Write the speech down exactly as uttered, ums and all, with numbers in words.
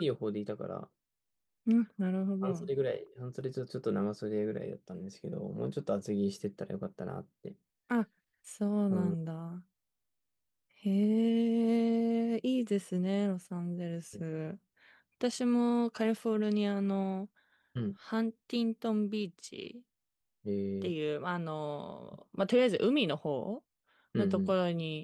いい方でいたから、うん、なるほど。半袖ぐらい、半袖とちょっと長袖ぐらいだったんですけど、もうちょっと厚着してったらよかったなって。あ、そうなうん。んだ。へえ、いいですね、ロサンゼルス。私もカリフォルニアのうん。ハンティントンビーチってえー、いう、あの、まあ、とりあえず海の方のとこうんろに